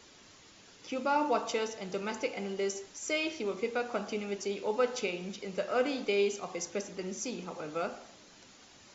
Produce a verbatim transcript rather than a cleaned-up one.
Cuba watchers and domestic analysts say he would prefer continuity over change in the early days of his presidency, however.